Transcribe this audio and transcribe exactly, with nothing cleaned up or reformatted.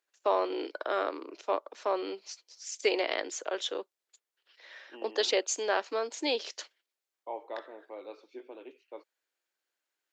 von, ähm, von, von Szene eins. Also mhm. unterschätzen darf man es nicht. Auf gar keinen Fall. Das ist auf jeden Fall eine richtig krasse.